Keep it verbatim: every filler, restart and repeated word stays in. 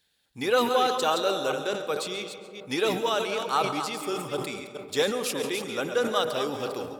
Nirahua Chalal London પછી નિરહુઆની આ બીજી ફિલ્મ હતી જેનું શૂટિંગ લંડનમાં થયું હતું.